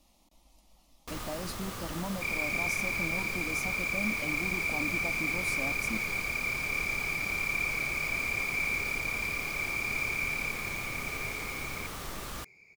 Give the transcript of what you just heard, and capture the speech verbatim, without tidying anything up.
Eta ez du termometro errazek neurtu dezaketen helburu kuantitatibo zehatzik.